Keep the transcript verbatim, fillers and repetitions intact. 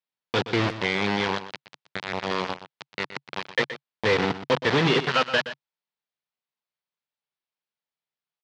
questo impegno, ok, quindi vabbè.